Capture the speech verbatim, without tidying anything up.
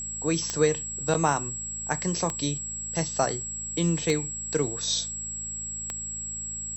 gweithwyr, fy mam, ac yn llogi pethau, unrhyw drws.